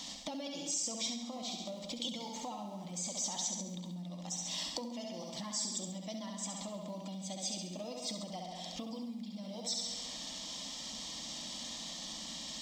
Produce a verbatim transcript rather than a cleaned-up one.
რომელიც ზოგ შემთხვევაში პროექტი კიდევ უფრო აუარესებს არსებულ მდგომარეობას. კონკრეტულად რას უწუდებენ არასამთავრობო ორგანიზაციები პროექტს, ზოგადად როგორ მიმდინარეობს